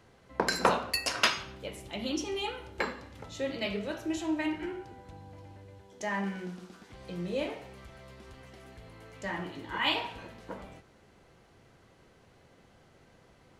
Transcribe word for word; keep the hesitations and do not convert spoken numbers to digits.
So, jetzt ein Hähnchen nehmen, schön in der Gewürzmischung wenden, dann in Mehl, dann in Ei,